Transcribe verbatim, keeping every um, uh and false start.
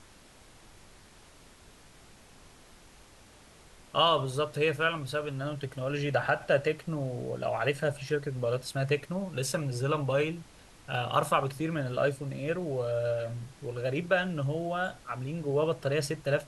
اه بالظبط، هي فعلا بسبب النانو تكنولوجي ده. حتى تكنو لو عارفها، في شركه موبايلات اسمها تكنو لسه منزله موبايل آه، ارفع بكتير من الايفون اير و... والغريب بقى ان هو عاملين جواه بطاريه ستة آلاف